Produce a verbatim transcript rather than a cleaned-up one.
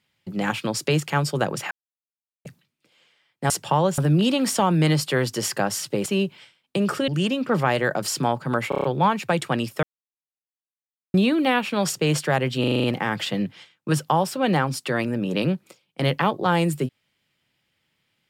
National Space Council that was held. Now, policy, the meeting saw ministers discuss space, including leading provider of small commercial launch by twenty thirty. New national space strategy in action was also announced during the meeting, and it outlines the